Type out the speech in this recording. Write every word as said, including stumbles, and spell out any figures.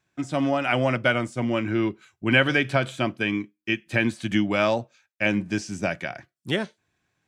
on someone, I want to bet on someone who, whenever they touch something, it tends to do well. And this is that guy. Yeah.